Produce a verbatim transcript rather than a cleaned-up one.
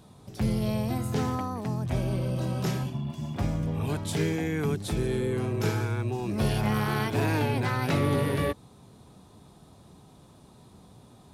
消えそうで落ち落ち夢も見られない